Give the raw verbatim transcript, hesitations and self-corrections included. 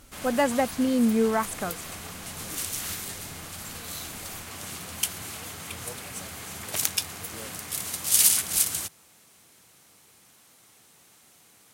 What does that mean, you rascals?